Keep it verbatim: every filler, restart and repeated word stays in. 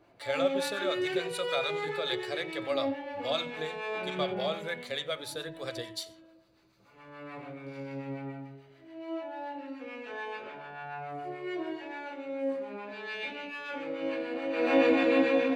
ଖେଳ ବିଷୟରେ ଅଧିକାଂଶ ପ୍ରାରମ୍ଭିକ ଲେଖାରେ କେବଳ ବଲ୍ ପ୍ଲେ କିମ୍ବା ବଲ୍ରେ ଖେଳିବା ବିଷୟରେ କୁହାଯାଇଛି।